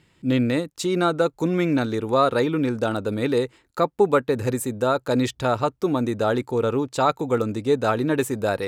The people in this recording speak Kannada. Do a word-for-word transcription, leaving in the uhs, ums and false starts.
ನಿನ್ನೆ ಚೀನಾದ ಕುನ್ಮಿಂಗ್ನಲ್ಲಿರುವ ರೈಲು ನಿಲ್ದಾಣದ ಮೇಲೆ ಕಪ್ಪು ಬಟ್ಟೆ ಧರಿಸಿದ್ದ ಕನಿಷ್ಠ ಹತ್ತು ಮಂದಿ ದಾಳಿಕೋರರು ಚಾಕುಗಳೊಂದಿಗೆ ದಾಳಿ ನಡೆಸಿದ್ದಾರೆ.